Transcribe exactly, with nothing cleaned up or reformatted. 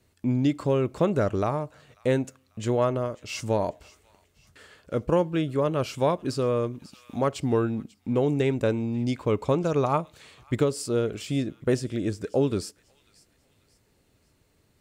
Nicole Konderla and Joanna Schwab. Uh, probably Joanna Schwab is a much more known name than Nicole Konderla, because uh, she basically is the oldest